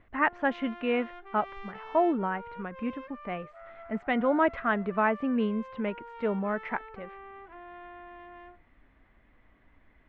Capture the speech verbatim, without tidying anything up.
Perhaps I should give up my whole life to my beautiful face and spend all my time devising means to make it still more attractive.